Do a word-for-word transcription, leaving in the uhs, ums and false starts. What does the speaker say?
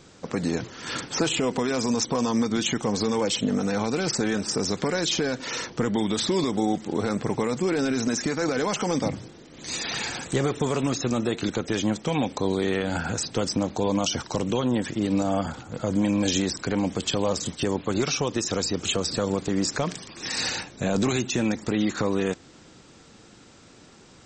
подія. Все, що пов'язано з паном Медведчуком, звинуваченнями на його адресу, він все заперечує, прибув до суду, був у Генпрокуратурі на Різницькій і так далі. Ваш коментар? Я би повернувся на декілька тижнів тому, коли ситуація навколо наших кордонів і на адмінмежі з Кримом почала суттєво погіршуватися, Росія почала стягувати війська. Другий чинник, приїхали